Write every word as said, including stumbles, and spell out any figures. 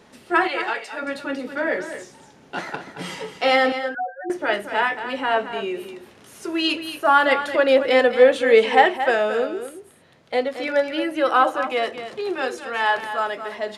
Friday, October twenty-first. And in the prize pack, we have these sweet Sonic twentieth anniversary headphones. And if you win these, you'll also get the most rad Sonic the Hedgehog